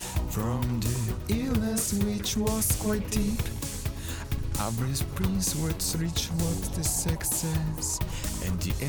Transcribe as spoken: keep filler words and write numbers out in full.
From the illness which was quite deep, Abel's prince words reached what the sex says, and the